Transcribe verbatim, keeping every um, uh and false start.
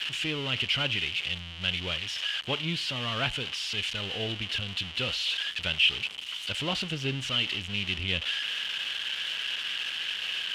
feel like a tragedy in many ways. What use are our efforts if they'll all be turned to dust eventually? A philosopher's insight is needed here.